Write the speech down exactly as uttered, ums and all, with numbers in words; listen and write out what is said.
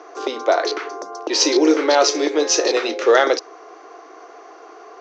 feedback. You see all of the mouse movements and any parameters